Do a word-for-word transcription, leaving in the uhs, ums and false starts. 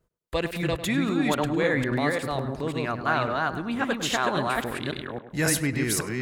But if you do want to wear your Monster Farm clothing out loud, then we have a challenge for you. Yes, we do.